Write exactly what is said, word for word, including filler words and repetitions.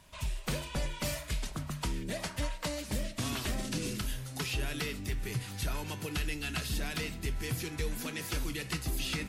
Kushale tepe, chao maponane ngana shale tepe, fionde ufane fya kuja teti fishe